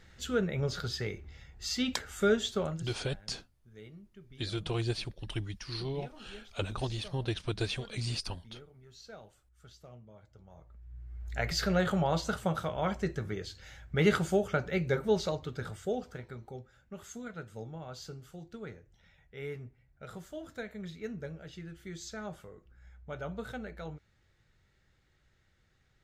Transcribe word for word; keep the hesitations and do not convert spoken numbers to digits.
De fait, les autorisations contribuent toujours à l'agrandissement d'exploitations existantes. Ek is geneigd van geaardheid te wees, met die gevolg dat ek dikwels al tot 'n gevolgtrekking kom nog voordat Wilma haar sin voltooi het. En 'n gevolgtrekking is een ding as jy dit vir jouself hou, maar dan begin ek al